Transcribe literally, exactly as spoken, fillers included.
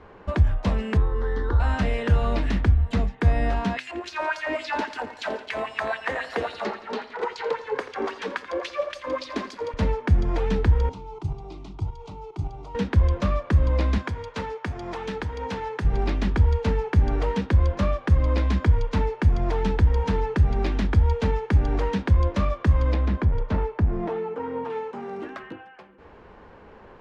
Cuando me bailo, yo pego.